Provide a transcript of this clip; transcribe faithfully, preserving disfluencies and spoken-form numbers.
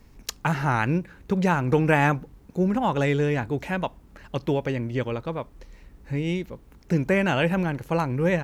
อาหารทุกอย่างโรงแรมกูไม่ต้องออกอะไรเลยอ่ะกูแค่แบบเอาตัวไปอย่างเดียวแล้วก็แบบเฮ้ยแบบตื่นเต้นอ่ะแล้วได้ทำงานกับฝรั่งด้วย